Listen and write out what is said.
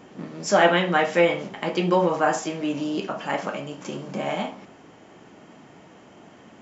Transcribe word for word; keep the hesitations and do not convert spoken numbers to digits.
so I went with my friend. I think both of us didn't really apply for anything there